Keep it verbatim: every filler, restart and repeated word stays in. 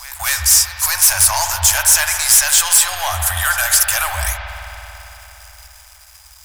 Quince. Quince has all the jet-setting essentials you'll want for your next getaway.